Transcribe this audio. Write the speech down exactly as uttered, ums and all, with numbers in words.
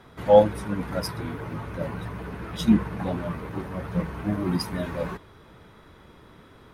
Also interesting is that Chief Gunner is not the oldest member.